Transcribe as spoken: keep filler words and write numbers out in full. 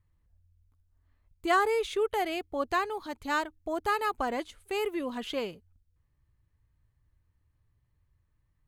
ત્યારે શૂટરે પોતાનું હથિયાર પોતાના પર જ ફેરવ્યું હશે.